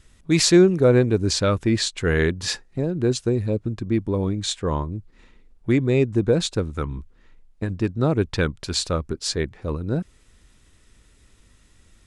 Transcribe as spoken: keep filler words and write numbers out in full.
We soon got into the southeast trades, and as they happened to be blowing strong, we made the best of them, and did not attempt to stop at Saint Helena.